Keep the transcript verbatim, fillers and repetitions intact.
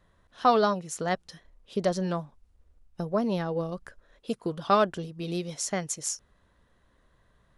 How long he slept, he doesn't know, but when he awoke, he could hardly believe his senses.